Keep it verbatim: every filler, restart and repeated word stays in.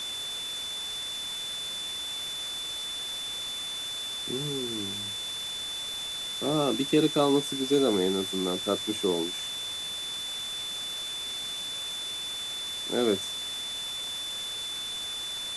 Hmm. Aa, bir kere kalması güzel ama en azından tatmış olmuş. Evet.